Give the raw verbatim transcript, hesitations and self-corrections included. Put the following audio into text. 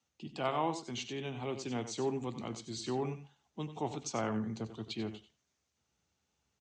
Die daraus entstehenden Halluzinationen wurden als Visionen und Prophezeiungen interpretiert.